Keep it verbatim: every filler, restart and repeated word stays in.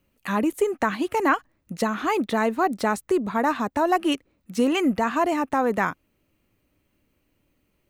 ᱟᱹᱲᱤᱥᱤᱧ ᱛᱟᱦᱮᱸ ᱠᱟᱱᱟ ᱡᱟᱦᱟᱸᱭ ᱰᱨᱟᱭᱵᱷᱟᱨ ᱡᱟᱹᱥᱛᱤ ᱵᱷᱟᱲᱟ ᱦᱟᱛᱟᱣ ᱞᱟᱹᱜᱤᱫ ᱡᱮᱞᱮᱧ ᱰᱟᱦᱟᱨᱮ ᱦᱟᱛᱟᱣ ᱮᱫᱟ ᱾